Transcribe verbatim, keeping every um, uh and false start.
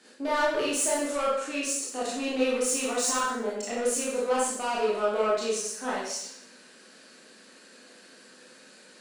Now will ye send for a priest, that we may receive our sacrament and receive the blessed body of our Lord Jesus Christ.